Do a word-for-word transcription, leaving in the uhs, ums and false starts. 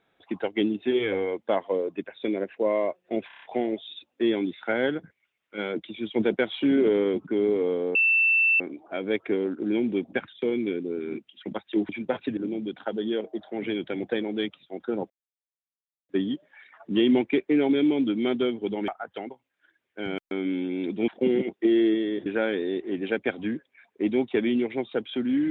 qui est organisé euh, par euh, des personnes à la fois en France et en Israël, euh, qui se sont aperçus euh, que euh, avec euh, le nombre de personnes euh, qui sont parties, ou une partie le nombre de travailleurs étrangers, notamment thaïlandais, qui sont entrés dans le pays, eh bien, il manquait énormément de main-d'œuvre dans les à attendre, euh, dont le front est déjà, est, est déjà perdu. Et donc, il y avait une urgence absolue